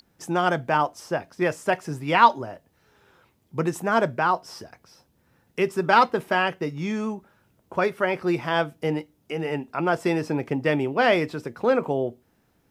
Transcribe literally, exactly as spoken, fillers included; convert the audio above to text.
It's not about sex. Yes, sex is the outlet, but it's not about sex. It's about the fact that you, quite frankly, have, in, in, in I'm not saying this in a condemning way, it's just a clinical